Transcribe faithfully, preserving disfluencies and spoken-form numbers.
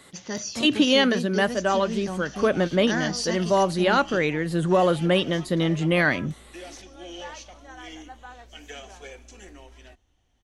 T P M is a methodology for equipment maintenance that involves the operators as well as maintenance and engineering.